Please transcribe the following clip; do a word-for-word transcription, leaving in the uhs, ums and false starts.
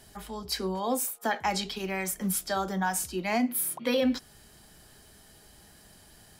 powerful tools that educators instilled in us students. They